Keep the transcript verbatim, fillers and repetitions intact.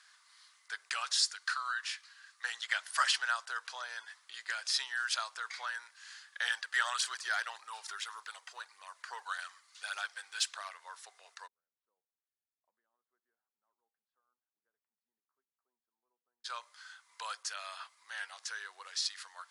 the guts, the courage. Man, you got freshmen out there playing, you got seniors out there playing, and to be honest with you, I don't know if there's ever been a point in our program that I've been this proud of our football program. So, I'll be honest with you, I'm not real concerned. We got to continue to clean some little things up, but uh, man, I'll tell you what I see from our